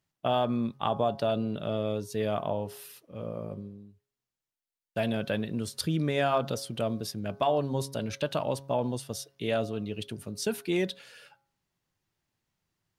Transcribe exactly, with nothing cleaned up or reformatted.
ähm, aber dann äh, sehr auf ähm, deine, deine Industrie mehr, dass du da ein bisschen mehr bauen musst, deine Städte ausbauen musst, was eher so in die Richtung von Civ geht.